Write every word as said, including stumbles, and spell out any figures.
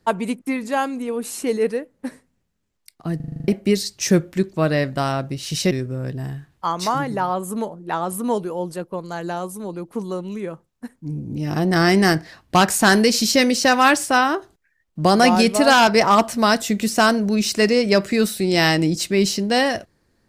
Ha, biriktireceğim diye o şişeleri. Acayip bir çöplük var evde abi. Şişe böyle. Ama Çılgın. lazım o. Lazım oluyor. Olacak onlar lazım oluyor. Kullanılıyor. Yani aynen. Bak sende şişe mişe varsa bana Var getir var. abi, atma. Çünkü sen bu işleri yapıyorsun yani. İçme işinde